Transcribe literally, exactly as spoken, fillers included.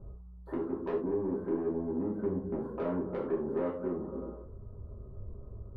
Все совпадения с реальным лицом, местами, организацией.